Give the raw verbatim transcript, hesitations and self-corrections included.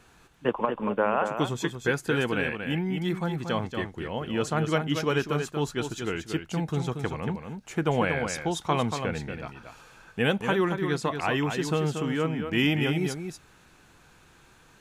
네, 고맙습니다. 축구 소식 베스트 십일의 임기환 기자와 함께했고요. 이어서 한 주간 이슈가 됐던 스포츠계 소식을 집중 분석해보는 최동호의 스포츠 칼럼 시간입니다. 내년 파리올림픽에서 아이오씨 선수위원 네 명이